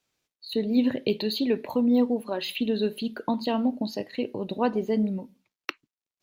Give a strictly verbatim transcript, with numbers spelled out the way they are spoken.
Ce livre est aussi le premier ouvrage philosophique entièrement consacré aux droits des animaux.